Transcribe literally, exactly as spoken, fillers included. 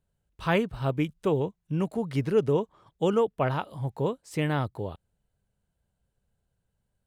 Five ᱦᱟᱹᱵᱤᱡ ᱛᱚ ᱱᱩᱠᱩ ᱜᱤᱫᱽᱨᱟᱹ ᱫᱚ ᱚᱞᱚᱜ ᱯᱟᱲᱦᱟᱜ ᱦᱚᱸᱠᱚ ᱥᱮᱬᱟ ᱟᱠᱚᱣᱟ ᱾